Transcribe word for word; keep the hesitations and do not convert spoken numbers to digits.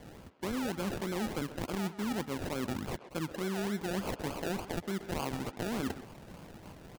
Bring your destination to unbeatable savings, from premium gifts to full-size clouds and